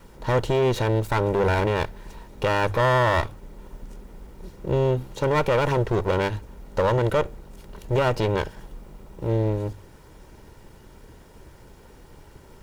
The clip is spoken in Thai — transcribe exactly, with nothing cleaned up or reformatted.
เท่าที่ฉันฟังดูแล้วเนี่ยแกก็อืมฉันว่าแกก็ทำถูกแล้วนะแต่ว่ามันก็แย่จริงอ่ะอืม